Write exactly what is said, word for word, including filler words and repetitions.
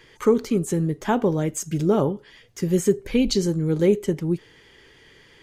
proteins and metabolites below to visit pages and related wikis.